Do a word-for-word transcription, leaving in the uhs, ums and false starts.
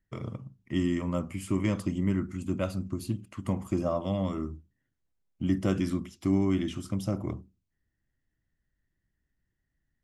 Euh, et on a pu sauver, entre guillemets, le plus de personnes possible tout en préservant euh, l'état des hôpitaux et les choses comme ça, quoi.